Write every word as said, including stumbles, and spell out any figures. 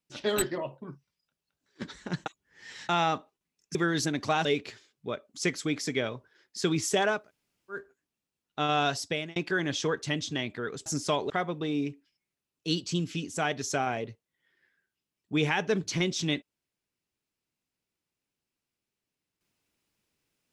Carry on. uh, we was in a class like what six weeks ago. So we set up a uh, span anchor and a short tension anchor. It was in Salt Lake, probably eighteen feet side to side. We had them tension it